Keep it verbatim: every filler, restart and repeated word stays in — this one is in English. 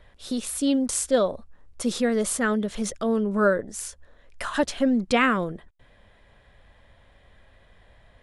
He seemed still to hear the sound of his own words. Cut him down!